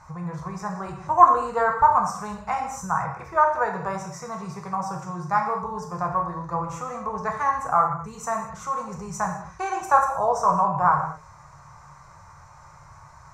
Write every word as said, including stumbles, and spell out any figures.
Winners recently. For leader, puck on stream and snipe. If you activate the basic synergies, you can also choose dangle boost, but I probably would go with shooting boost. The hands are decent, shooting is decent, hitting stats also not bad.